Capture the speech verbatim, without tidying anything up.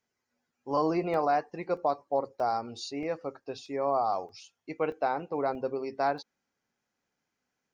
La línia elèctrica pot portar amb si afectació a aus i, per tant, hauran d'habilitar-se.